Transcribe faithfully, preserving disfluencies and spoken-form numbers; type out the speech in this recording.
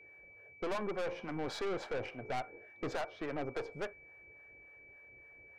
The longer version, a more serious version of that, is actually another bit of it.